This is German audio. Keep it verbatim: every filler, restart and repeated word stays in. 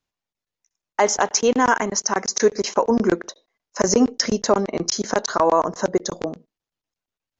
Als Athena eines Tages tödlich verunglückt, versinkt Triton in tiefer Trauer und Verbitterung.